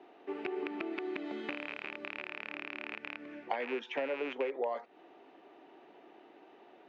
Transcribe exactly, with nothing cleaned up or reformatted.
I was trying to lose weight walking.